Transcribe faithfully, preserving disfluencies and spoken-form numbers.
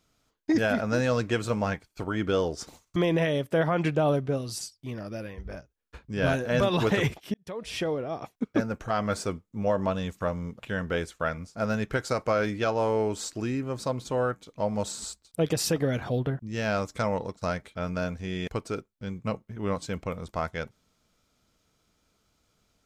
Yeah, and then he only gives them like three bills. I mean, hey, if they're hundred dollar bills, you know that ain't bad. Yeah, but, and but like, the, don't show it off. And the promise of more money from Kieran Bay's friends, and then he picks up a yellow sleeve of some sort, almost like a cigarette holder. Yeah, that's kind of what it looks like. And then he puts it in. Nope, we don't see him put it in his pocket.